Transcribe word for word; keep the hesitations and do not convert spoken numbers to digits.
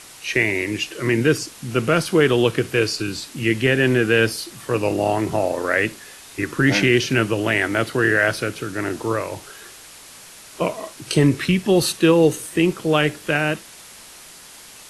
changed. I mean, this, the best way to look at this is you get into this for the long haul, right? The appreciation of the land, that's where your assets are going to grow. Uh, can people still think like that